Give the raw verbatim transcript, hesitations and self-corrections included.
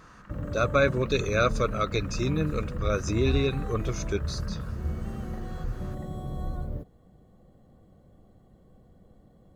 Dabei wurde er von Argentinien und Brasilien unterstützt.